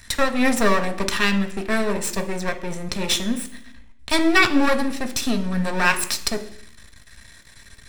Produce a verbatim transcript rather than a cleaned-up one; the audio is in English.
twelve years old at the time of the earliest of these representations, and not more than fifteen when the last took